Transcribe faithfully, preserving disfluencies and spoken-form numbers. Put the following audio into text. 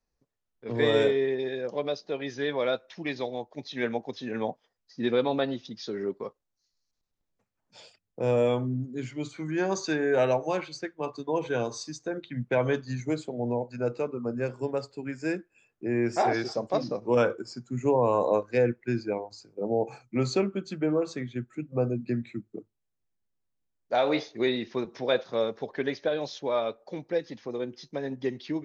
Ouais. Ré- remasterisé, voilà, tous les ans, continuellement, continuellement. Il est vraiment magnifique ce jeu, quoi. Euh, et je me souviens, c'est. Alors moi, je sais que maintenant, j'ai un système qui me permet d'y jouer sur mon ordinateur de manière remasterisée. Et Ah, c'est c'est c'est sympa tout... ça. ouais, c'est toujours un, un réel plaisir, hein. C'est vraiment. Le seul petit bémol, c'est que j'ai plus de manette GameCube, quoi. Ah oui, oui, il faut pour être euh, pour que l'expérience soit complète, il te faudrait une petite manette GameCube